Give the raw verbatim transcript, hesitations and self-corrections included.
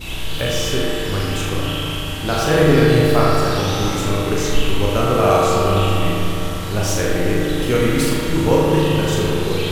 S maiuscola. La serie della mia infanzia con cui sono cresciuto guardandola solo in tivù, la serie che ho rivisto più volte in assoluto.